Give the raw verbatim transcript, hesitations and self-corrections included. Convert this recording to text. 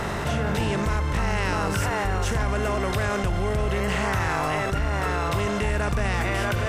Me and my pals travel all around the world, and how? When did I back?